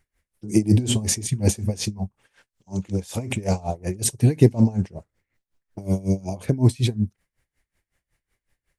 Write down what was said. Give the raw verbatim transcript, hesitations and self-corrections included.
Et les deux sont accessibles assez facilement. Donc, euh, c'est vrai qu'il y a, il y a ce côté-là qui est pas mal, tu vois. Euh, après, moi aussi, j'aime